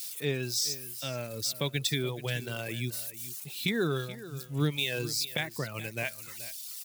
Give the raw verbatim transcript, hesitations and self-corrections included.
is uh, spoken to when uh, you hear Rumia's background and that